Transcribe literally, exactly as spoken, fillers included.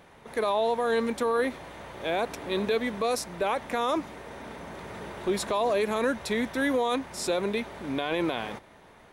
Look at all of our inventory at N W bus dot com. Please call eight hundred, two three one, seven zero nine nine.